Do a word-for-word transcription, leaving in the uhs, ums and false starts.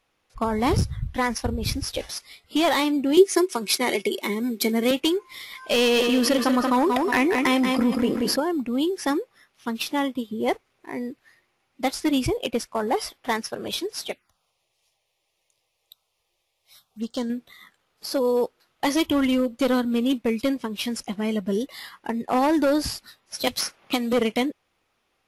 called as transformation steps. Here I am doing some functionality. I am generating a user account and I am grouping. So I am doing some functionality here, and that's the reason it is called as transformation step. We can, so as I told you, there are many built-in functions available, and all those steps can be written